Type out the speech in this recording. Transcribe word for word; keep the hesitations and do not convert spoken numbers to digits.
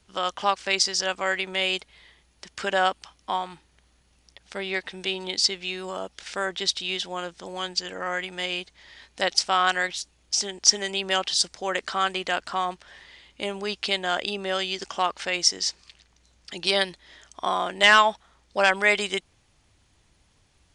the clock faces that I've already made to put up um, for your convenience. If you uh, prefer just to use one of the ones that are already made, that's fine, or send, send an email to support at conde dot com and we can uh, email you the clock faces. Again, uh, now what I'm ready to